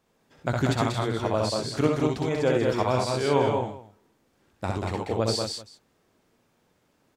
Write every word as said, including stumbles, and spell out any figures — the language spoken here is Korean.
나 그 장소에 가봤어요. 그런 고통의 자리에 가봤어요. 나도 겪어봤어.